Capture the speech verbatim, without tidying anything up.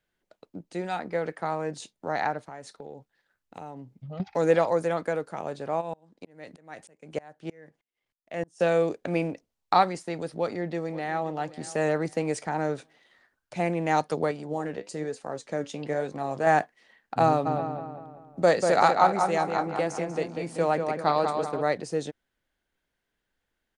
do not go to college right out of high school, um, Mhm. or they don't or they don't go to college at all. You know, may they might take a gap year. And so, I mean, obviously, with what you're doing now, and like you said, everything is kind of panning out the way you wanted it to as far as coaching goes and all of that. Mhm. Um, but so I, obviously, I'm, I'm guessing that you feel like the college was the right decision.